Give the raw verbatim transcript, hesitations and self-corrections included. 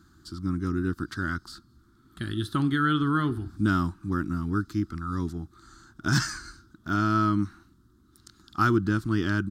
This is going to go to different tracks. Okay, just don't get rid of the Roval. No, we're no, we're keeping the Roval. um, I would definitely add